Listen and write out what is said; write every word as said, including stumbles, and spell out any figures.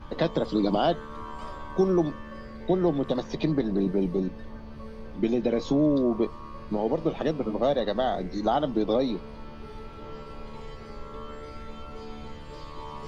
دكاتره في الجامعات كلهم كلهم متمسكين بال بال بال, بال باللي درسوه ب... ما هو برضه الحاجات بتتغير يا جماعه، العالم بيتغير.